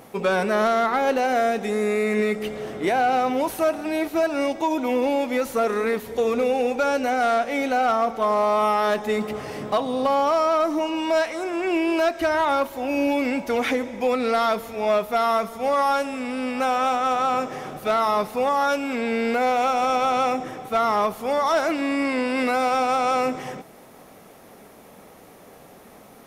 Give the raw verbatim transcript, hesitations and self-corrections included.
قلوبنا على دينك يا مصرف القلوب صرف قلوبنا إلى طاعتك. اللهم إنك عفو تحب العفو فاعف عنا فاعف عنا فاعف عنا.